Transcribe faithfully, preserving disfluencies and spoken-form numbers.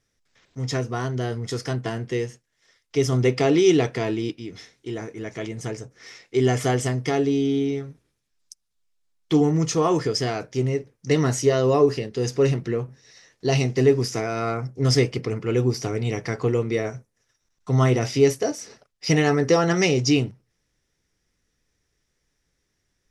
muchas bandas, muchos cantantes que son de Cali y la Cali y, y la, y la Cali en salsa. Y la salsa en Cali tuvo mucho auge, o sea, tiene demasiado auge. Entonces, por ejemplo, la gente le gusta, no sé, que por ejemplo le gusta venir acá a Colombia como a ir a fiestas. Generalmente van a Medellín.